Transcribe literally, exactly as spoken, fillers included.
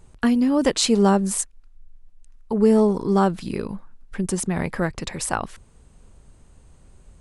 I know that she loves... will love you, Princess Mary corrected herself.